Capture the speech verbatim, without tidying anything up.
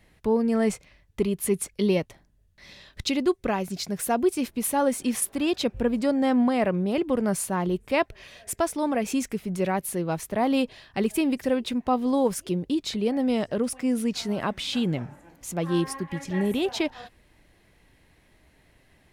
Исполнилось тридцать лет. В череду праздничных событий вписалась и встреча, проведенная мэром Мельбурна Салли Кэп с послом Российской Федерации в Австралии Алексеем Викторовичем Павловским и членами русскоязычной общины. В своей вступительной речи